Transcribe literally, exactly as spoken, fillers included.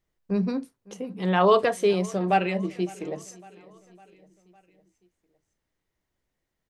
Ujú, sí, en la Boca sí, son barrios difíciles.